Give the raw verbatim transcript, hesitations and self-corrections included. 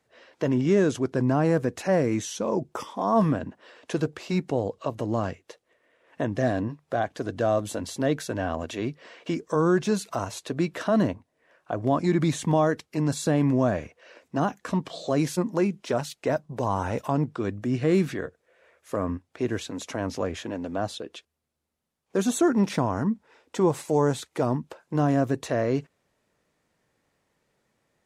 than he is with the naivete so common to the people of the light. And then, back to the doves and snakes analogy, he urges us to be cunning. I want you to be smart in the same way, not complacently just get by on good behavior, from Peterson's translation in the Message. There's a certain charm to a Forrest Gump naivete.